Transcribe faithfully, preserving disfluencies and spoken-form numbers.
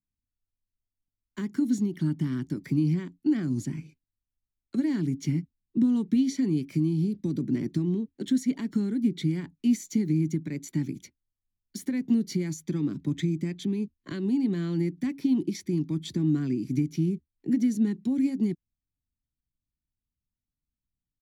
Ako vznikla táto kniha naozaj? V realite bolo písanie knihy podobné tomu, čo si ako rodičia iste viete predstaviť. Stretnutia s troma počítačmi a minimálne takým istým počtom malých detí, kde sme poriadne